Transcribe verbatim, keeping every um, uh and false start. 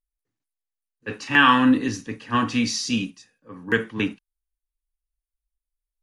The town is the county seat of Ripley.